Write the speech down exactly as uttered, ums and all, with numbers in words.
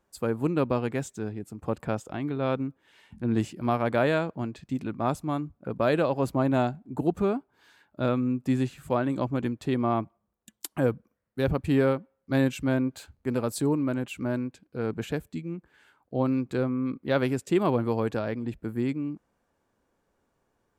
zwei wunderbare Gäste hier zum Podcast eingeladen, nämlich Mara Geier und Dietl Maßmann, äh, beide auch aus meiner Gruppe, ähm, die sich vor allen Dingen auch mit dem Thema äh, Wertpapiermanagement, Generationenmanagement äh, beschäftigen. Und ähm, ja, welches Thema wollen wir heute eigentlich bewegen?